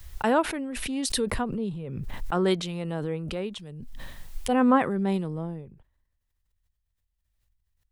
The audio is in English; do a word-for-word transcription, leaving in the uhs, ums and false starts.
I often refused to accompany him, alleging another engagement, that I might remain alone.